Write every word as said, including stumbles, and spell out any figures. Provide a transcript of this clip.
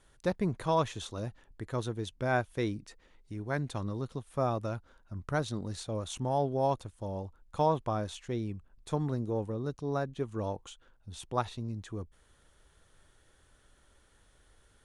Stepping cautiously because of his bare feet, he went on a little farther and presently saw a small waterfall caused by a stream tumbling over a little ledge of rocks and splashing into a